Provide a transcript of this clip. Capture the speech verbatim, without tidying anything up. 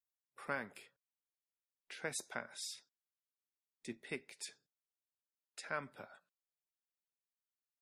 prank, trespass, depict, tamper.